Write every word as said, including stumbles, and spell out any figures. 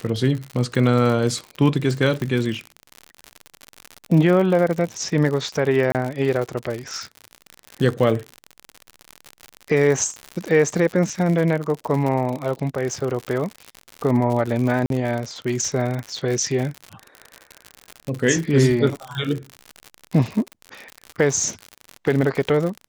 Pero sí, más que nada eso. ¿Tú te quieres quedar? ¿Te quieres ir? Yo, la verdad, sí me gustaría ir a otro país. ¿Y a cuál? Es- estaría pensando en algo como algún país europeo, como Alemania, Suiza, Suecia. Ok, eso Sí, es posible. ujú. Pues, primero que todo,